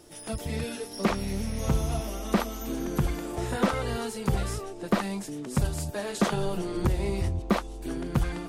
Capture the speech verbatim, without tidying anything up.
How beautiful you are. How does he miss the things so special to me?